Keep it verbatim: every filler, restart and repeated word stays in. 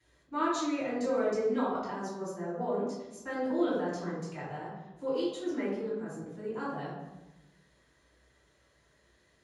Marjorie and Dora did not, as was their wont, spend all of their time together, for each was making a present for the other.